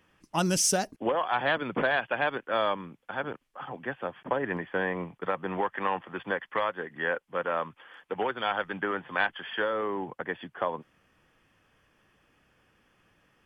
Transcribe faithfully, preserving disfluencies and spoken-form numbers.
on this set? Well, I have in the past. I haven't. Um, I haven't. I don't guess I've played anything that I've been working on for this next project yet. But um, the boys and I have been doing some after show. I guess you'd call them